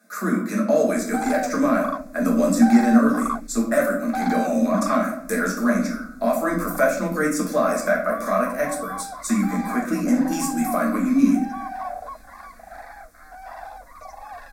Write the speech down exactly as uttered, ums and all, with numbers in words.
Crew can always go the extra mile, and the ones who get in early, so everyone can go home on time. There's Grainger, offering professional-grade supplies backed by product experts, so you can quickly and easily find what you need.